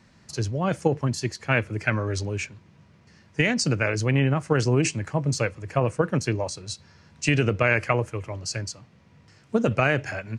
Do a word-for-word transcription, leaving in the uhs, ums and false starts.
is why four point six K for the camera resolution? The answer to that is we need enough resolution to compensate for the colour frequency losses due to the Bayer colour filter on the sensor. With a Bayer pattern,